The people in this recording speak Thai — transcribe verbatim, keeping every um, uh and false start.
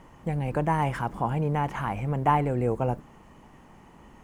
ยังไงก็ได้ครับขอให้นิน่าถ่ายให้มันได้เร็วๆก็แล้ว